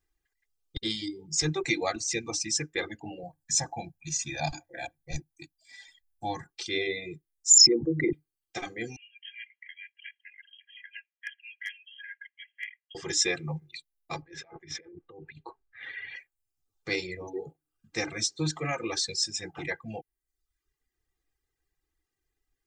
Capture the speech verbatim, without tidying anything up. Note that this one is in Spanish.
Y siento que igual siendo así se pierde como esa complicidad realmente, porque siento que también ofrecer lo mismo, a pesar de ser utópico, pero de resto es que una relación se sentiría como